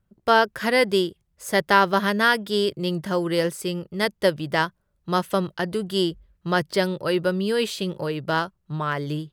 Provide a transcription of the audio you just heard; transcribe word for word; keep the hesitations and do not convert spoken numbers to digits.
ꯈꯔꯗꯤ ꯁꯇꯚꯥꯍꯅꯒꯤ ꯅꯤꯡꯊꯧꯔꯦꯜꯁꯤꯡ ꯅꯠꯇꯕꯤꯗ ꯃꯐꯝ ꯑꯗꯨꯒꯤ ꯃꯆꯪ ꯑꯣꯏꯕ ꯃꯤꯑꯣꯏꯁꯤꯡ ꯑꯣꯏꯕ ꯃꯥꯜꯂꯤ꯫